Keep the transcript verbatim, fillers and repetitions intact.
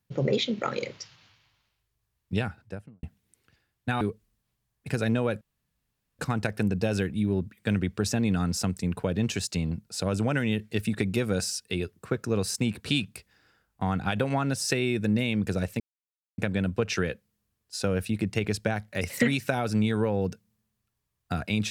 information from it. Yeah, definitely. Now, because I know at Contact in the Desert, you will be going to be presenting on something quite interesting. So I was wondering if you could give us a quick little sneak peek on, I don't want to say the name because I think I'm going to butcher it. So if you could take us back, a three thousand year old uh, ancient